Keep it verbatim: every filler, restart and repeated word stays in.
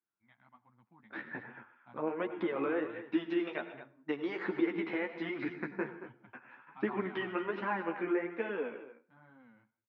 เงี้ยบางคนก็พูดอย่างนั้นเราก็ไม่เกี่ยวเลยจริงๆอ่ะอย่างนี้คือเบียร์ที่แท้จริงที่คุณกินมันไม่ใช่มันคือเลเกอร์